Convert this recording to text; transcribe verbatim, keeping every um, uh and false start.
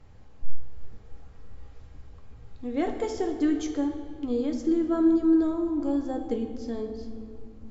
Верка, сердючка, если вам немного за тридцать,